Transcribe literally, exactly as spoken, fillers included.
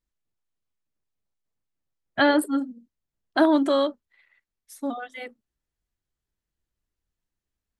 あ、そう。あ、本当。それ、